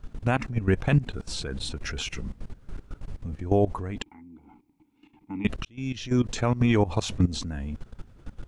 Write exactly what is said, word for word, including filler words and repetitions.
That me repenteth, said Sir Tristram, of your great anger. And it please you tell me your husband's name.